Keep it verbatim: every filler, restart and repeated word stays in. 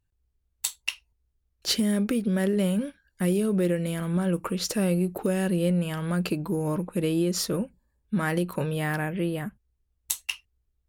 Ceng abic maleng aye obedo nino ma lukristayo gikwero iye nino ma kiguro kwede Yecu malo i kom yat ariya.